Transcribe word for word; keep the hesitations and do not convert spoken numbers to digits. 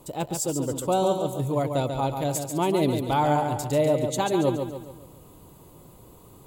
to episode number twelve of the Who Art Thou podcast. My name is Bara, and today I'll be chatting over...